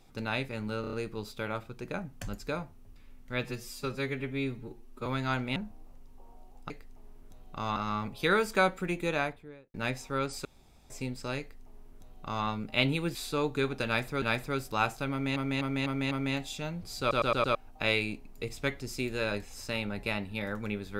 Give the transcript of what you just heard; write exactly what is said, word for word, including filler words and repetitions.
the knife, and Lily will start off with the gun. Let's go. Right, this, so they're going to be going on man. Like, um, Hero's got pretty good accurate knife throws, so it seems like. Um, and he was so good with the knife throw, knife throws last time on man, on man, on man, on man, on Mansion. So, so, so, so I expect to see the same again here when he was